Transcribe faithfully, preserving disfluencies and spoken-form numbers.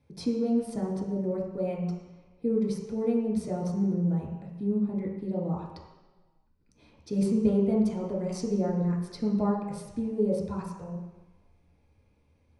The two-winged sons of the north wind, who were disporting themselves in the moonlight a few hundred feet aloft. Jason bade them tell the rest of the Argonauts to embark as speedily as possible.